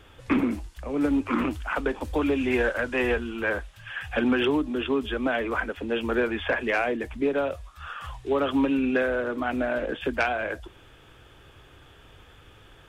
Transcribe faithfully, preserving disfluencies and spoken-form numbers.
اولا حبيت نقول اللي هذا المجهود مجهود جماعي، واحنا في النجم الرياضي الساحلي عائله كبيره، ورغم معنا استدعاءات